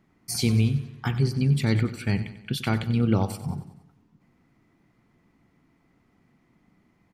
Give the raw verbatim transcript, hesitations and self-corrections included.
Jimmy and his new childhood friend to start a new law firm.